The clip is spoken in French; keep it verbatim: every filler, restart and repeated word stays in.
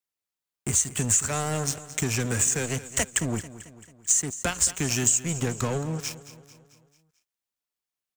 Et c'est une phrase que je me ferai tatouer. C'est parce que je suis de gauche